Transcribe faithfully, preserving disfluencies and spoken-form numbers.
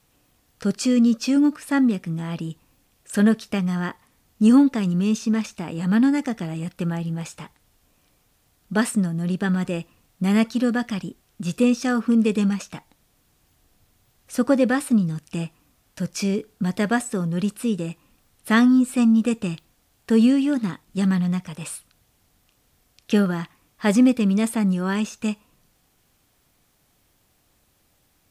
途中に中国山脈があり、その北側、日本海に面しました山の中からやってまいりました。バスの乗り場までななキロばかり自転車を踏んで出ました。そこでバスに乗って、途中またバスを乗り継いで山陰線に出てというような山の中です。今日は初めて皆さんにお会いして、